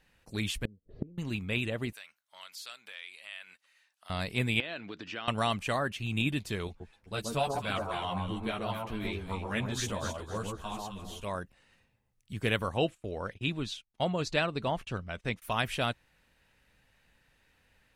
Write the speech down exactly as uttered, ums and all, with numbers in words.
Leishman seemingly made everything on Sunday, and uh, in the end, with the Jon Rahm charge, he needed to. Let's, Let's talk, talk about Rahm, who got off to a horrendous start, the worst possible start you could ever hope for. He was almost out of the golf tournament. I think five shots